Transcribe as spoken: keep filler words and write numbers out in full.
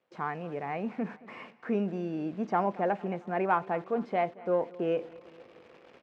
anni direi, quindi diciamo che alla fine sono arrivata al concetto che